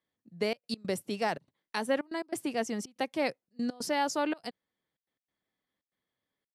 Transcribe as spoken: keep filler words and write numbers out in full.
de investigar. Hacer una investigacioncita que no sea solo